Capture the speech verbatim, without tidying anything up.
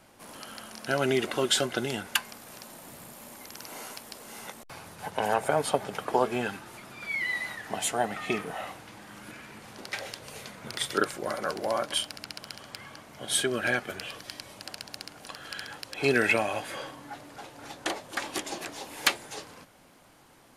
Now I need to plug something in. I found something to plug in my ceramic heater. It's three or four hundred watts. Let's see what happens. Heater's off.